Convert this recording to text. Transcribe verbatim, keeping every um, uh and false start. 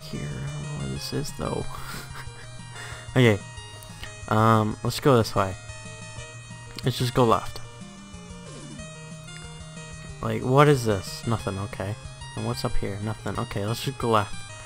here. I don't know where this is though. Okay. Um, let's go this way. Let's just go left. Like, what is this? Nothing, okay. And what's up here? Nothing. Okay, let's just go left.